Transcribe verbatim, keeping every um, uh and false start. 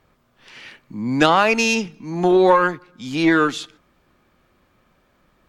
ninety more years